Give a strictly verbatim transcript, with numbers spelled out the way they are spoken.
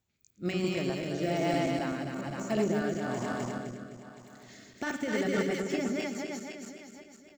mentre la leggenda salirà. Parte della profezia